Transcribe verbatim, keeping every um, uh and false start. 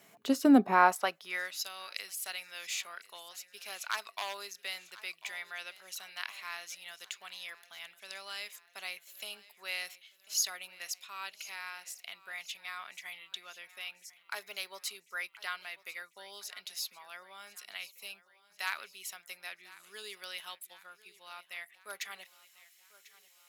just in the past like year or so is setting those short goals because I've always been the big dreamer, the person that has, you know, the twenty year plan for their life. But I think with starting this podcast and branching out and trying to do other things, I've been able to break down my bigger goals into smaller ones. And I think that would be something that would be really, really helpful for people out there who are trying to